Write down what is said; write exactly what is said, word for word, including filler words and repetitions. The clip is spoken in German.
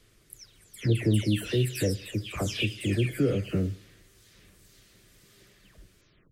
Mit dem Dietrich lässt sich praktisch jede Tür öffnen.